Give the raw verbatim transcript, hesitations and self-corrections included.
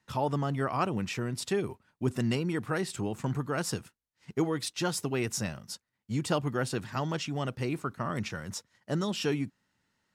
Call them on your auto insurance too with the Name Your Price tool from Progressive. It works just the way it sounds. You tell Progressive how much you want to pay for car insurance, and they'll show you.